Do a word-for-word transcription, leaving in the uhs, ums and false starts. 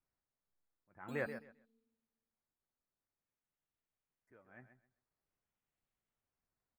một tháng liền. Trưởng ấy.